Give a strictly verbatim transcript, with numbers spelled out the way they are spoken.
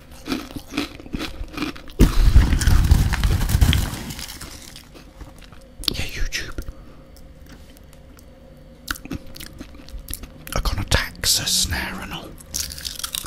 Yeah, YouTube. Are gonna tax us now and all.